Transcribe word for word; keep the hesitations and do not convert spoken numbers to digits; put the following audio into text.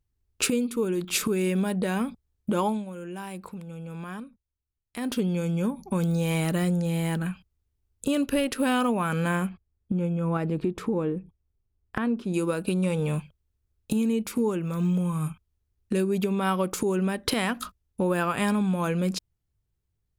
Cwiny twol ocwe mada dok ongolo laa i kom nyonyo man ento nyonyo onyere anyera. In pe itwero wana nyonyo waco ki twol. An kiyuba ki nyonyo. In i twol mamua. Lewic omako twol matek oweko en omol me